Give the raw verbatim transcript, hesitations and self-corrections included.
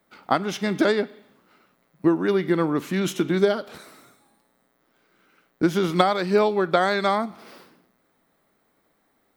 I'm just going to tell you, we're really going to refuse to do that. This is not a hill we're dying on.